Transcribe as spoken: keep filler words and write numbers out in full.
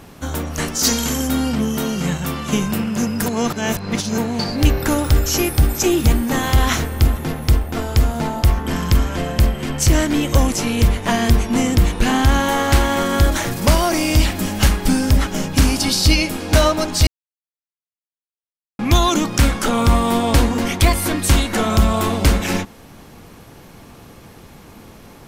나쯤이야 있는 거야 믿고 싶지 않아 잠이 오지 않는 밤 머리 아픔 이 짓이 넘었지 무릎 꿇고 가슴 치고